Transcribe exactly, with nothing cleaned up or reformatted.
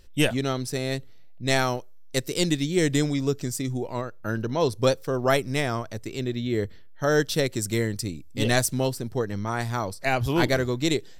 Yeah. You know what I'm saying? Now, at the end of the year, then we look and see who earned the most. But for right now, at the end of the year, her check is guaranteed. And yeah. that's most important in my house. Absolutely. I got to go get it.